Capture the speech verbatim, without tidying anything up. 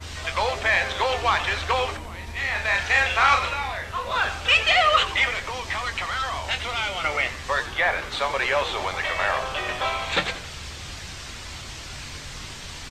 The gold pens, gold watches, gold coins, and that ten thousand dollars. I won. Me too. Even a gold-colored Camaro. That's what I want to win. Forget it. Somebody else will win the Camaro.